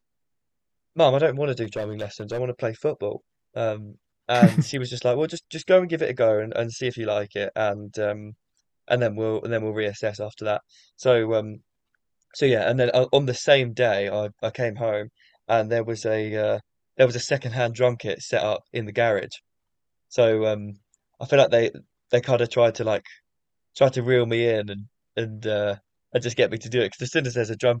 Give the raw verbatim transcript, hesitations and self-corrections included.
Mum, I don't want to do drumming lessons. I want to play football. Um, and she was just like, well, just just go and give it a go and, and see if you like it, and um, and then we'll and then we'll reassess after that. So um, so yeah, and then uh, on the same day, I I came home and there was a uh, there was a second-hand drum kit set up in the garage. So um, I feel like they they kind of tried to like tried to reel me in and and uh, and just get me to do it because as soon as there's a drum